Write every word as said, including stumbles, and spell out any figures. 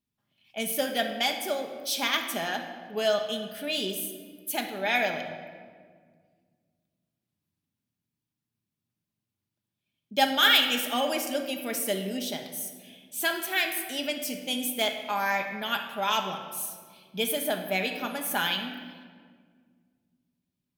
And so the mental chatter will increase temporarily. The mind is always looking for solutions, sometimes even to things that are not problems. This is a very common sign